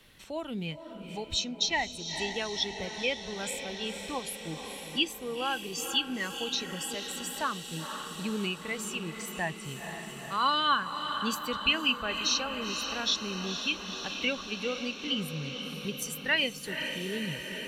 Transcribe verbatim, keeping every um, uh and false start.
В форуме, в общем чате, где я уже пять лет была своей в доску и слыла агрессивной, охочей до секса самкой, юной и красивой, кстати. А, не стерпела и пообещала ему страшные муки от трехведерной клизмы. Медсестра я все-таки или нет?